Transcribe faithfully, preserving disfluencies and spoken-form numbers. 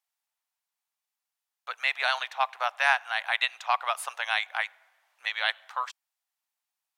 But maybe I only talked about that, and I, I didn't talk about something I, I maybe I personally